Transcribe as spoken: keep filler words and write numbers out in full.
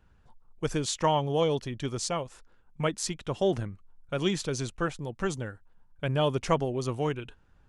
with his strong loyalty to the South, might seek to hold him, at least as his personal prisoner, and now the trouble was avoided.